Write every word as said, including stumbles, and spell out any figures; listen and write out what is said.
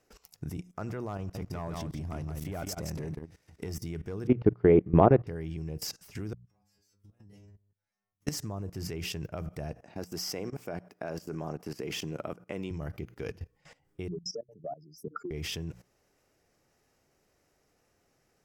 The underlying technology behind the fiat standard is the ability to create monetary units through the lending. This monetization of debt has the same effect as the monetization of any market good. It incentivizes the creation